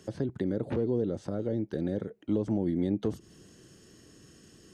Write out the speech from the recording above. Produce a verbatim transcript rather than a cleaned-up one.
Es el primer juego de la saga en tener los movimientos